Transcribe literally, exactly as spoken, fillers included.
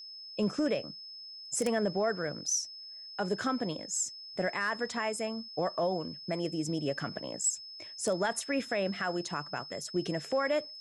including sitting on the boardrooms of the companies that are advertising or own many of these media companies. So let's reframe how we talk about this. We can afford it.